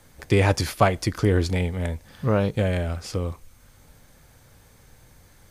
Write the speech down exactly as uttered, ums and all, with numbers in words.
they had to fight to clear his name, and right, yeah, yeah. So